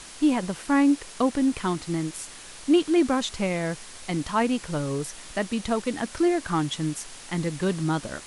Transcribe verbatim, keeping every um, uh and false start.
He had the frank, open countenance, neatly brushed hair, and tidy clothes that betoken a clear conscience and a good mother.